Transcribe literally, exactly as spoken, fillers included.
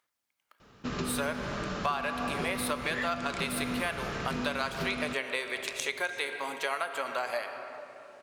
Sir, Bharat ਕਿਵੇਂ ਸੱਭਿਅਤਾ ਅਤੇ ਸਿੱਖਿਆ ਨੂੰ ਅੰਤਰਰਾਸ਼ਟਰੀ ਏਜੰਡੇ ਵਿੱਚ ਸਿਖਰ 'ਤੇ ਪਹੁੰਚਾਉਣਾ ਚਾਹੁੰਦਾ ਹੈ?